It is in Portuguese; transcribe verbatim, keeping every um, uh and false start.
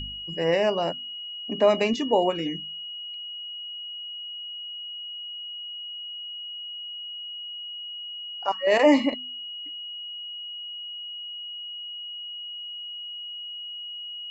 novela. Então é bem de boa ali. Ah, é?